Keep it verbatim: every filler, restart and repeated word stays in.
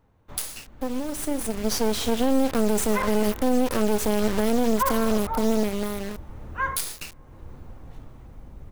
Kumosi zidisha ishirini ongeza thelathini ongeza arobaini ni sawa na kumi na nane.